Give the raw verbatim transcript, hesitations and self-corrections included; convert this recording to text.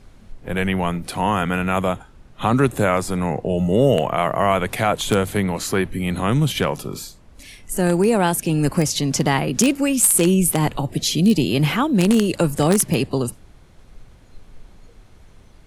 at any one time, and another one hundred thousand or, or more are, are either couch surfing or sleeping in homeless shelters. So we are asking the question today, did we seize that opportunity, and how many of those people have